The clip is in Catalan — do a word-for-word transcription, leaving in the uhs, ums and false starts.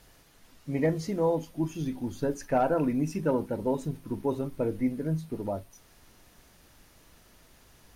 Mirem si no els cursos i cursets que ara a l'inici de la tardor se'ns proposen per a tindre'ns torbats.